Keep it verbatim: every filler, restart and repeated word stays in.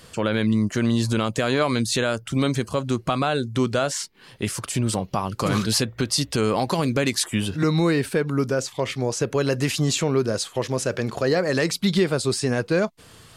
sur la même ligne que le ministre de l'Intérieur, même si elle a tout de même fait preuve de pas mal d'audace. Et il faut que tu nous en parles quand même de cette petite, euh, encore une belle excuse. Le mot est faible, l'audace, franchement. C'est pour être la définition de l'audace. Franchement, c'est à peine croyable. Elle a expliqué face aux sénateurs